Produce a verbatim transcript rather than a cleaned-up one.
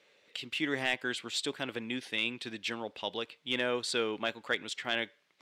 computer hackers were still kind of a new thing to the general public, you know, so Michael Crichton was trying to